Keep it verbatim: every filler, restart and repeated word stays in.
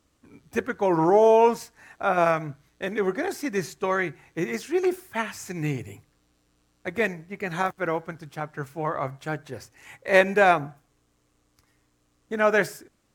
typical roles. Um, and we're going to see this story. It's really fascinating. Again, you can have it open to chapter four of Judges. And, um, you know, there's